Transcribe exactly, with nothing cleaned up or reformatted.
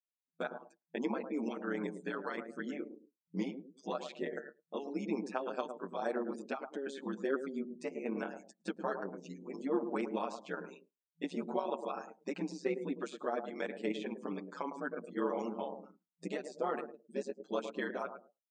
found. And you might be wondering if they're right for you. Meet PlushCare, a leading telehealth provider with doctors who are there for you day and night to partner with you in your weight loss journey. If you qualify, they can safely prescribe you medication from the comfort of your own home. To get started, visit plushcare dot com.